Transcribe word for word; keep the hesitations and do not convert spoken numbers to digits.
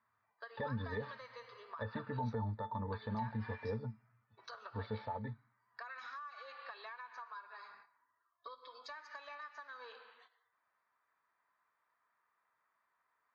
Quer dizer, é sempre bom perguntar quando você não tem certeza? Você sabe?